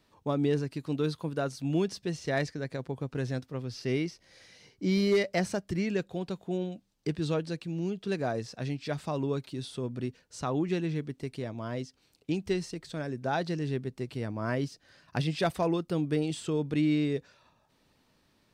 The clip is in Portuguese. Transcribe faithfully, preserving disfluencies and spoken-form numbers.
uma mesa aqui com dois convidados muito especiais que daqui a pouco eu apresento para vocês. E essa trilha conta com episódios aqui muito legais. A gente já falou aqui sobre saúde L G B T Q I A mais, interseccionalidade L G B T Q I A mais. A gente já falou também sobre